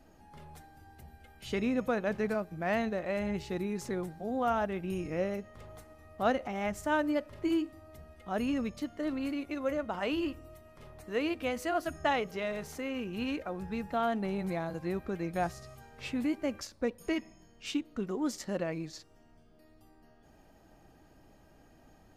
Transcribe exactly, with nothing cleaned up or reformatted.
शरीर पर हर जगह मैल है, शरीर से वो आ रही है, और ऐसा व्यक्ति, और ये विचित्र वीर के बड़े भाई, ये कैसे हो सकता है? जैसे ही अंबिका ने न्यासदेव को देखा, she didn't expect it, she closed her eyes.